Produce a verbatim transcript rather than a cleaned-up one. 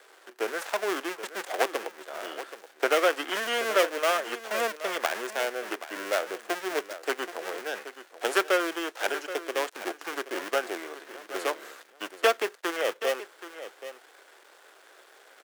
그때는 사고율이 훨씬 적었던 겁니다. 게다가 이제 일, 이 인 가구나 이 청년층이 많이 사는 이제 빌라, 소규모 주택의 경우에는 전세가율이 다른 주택보다 훨씬 높은 게 또 일반적이거든요. 그래서 이 취약계층의 어떤